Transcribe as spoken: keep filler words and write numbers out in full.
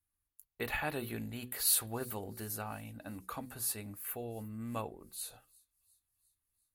It had a unique swivel design encompassing four modes.